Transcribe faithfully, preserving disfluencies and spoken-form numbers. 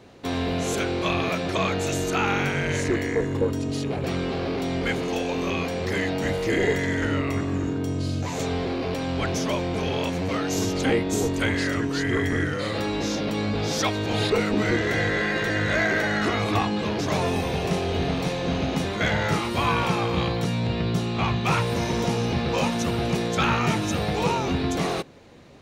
Set my cards aside. Set my cards aside. Before the game begins. When trouble first takes their ears. Shuffle them in. I'm the troll. Am I? I'm back multiple times.